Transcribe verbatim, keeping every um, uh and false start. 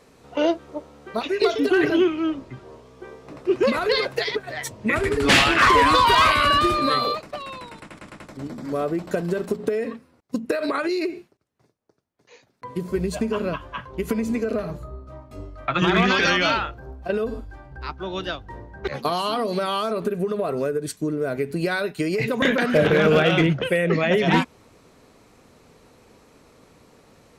Mami mati. Mami mati. Mami Mavi Kanjar कुत्ते कुत्ते मावी ये फिनिश नहीं कर रहा ये फिनिश नहीं कर रहा हेलो आप लोग हो जाओ आ रहा हूँ मैं आ रहा हूँ तेरी बुंड मारूंगा इधर स्कूल में आके तू यार क्यों ये कपड़े पहन रहा है भाई बिग फैन भाई